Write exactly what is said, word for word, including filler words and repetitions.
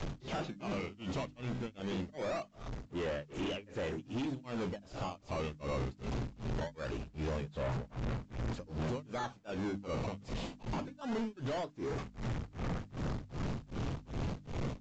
I mean, yeah, he, like I said, he's one of the best cops already. He's only a sophomore. So, I think I'm moving the dogs here.